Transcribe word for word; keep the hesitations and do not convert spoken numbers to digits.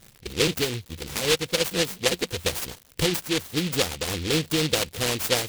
LinkedIn, you can hire a professional, like a professional. Post your free job on linkedin dot com slash